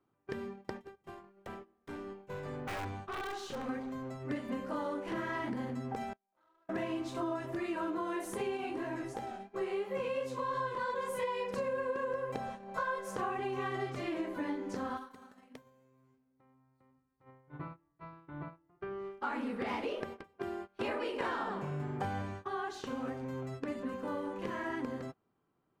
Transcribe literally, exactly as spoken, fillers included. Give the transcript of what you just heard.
A short rhythmical canon, arranged for three or more singers, with each one on the same tune, but starting at a different time. Are you ready? Here we go! A short